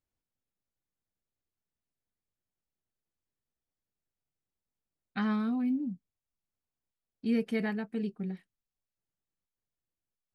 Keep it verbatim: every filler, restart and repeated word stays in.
Ah, bueno. ¿Y de qué era la película?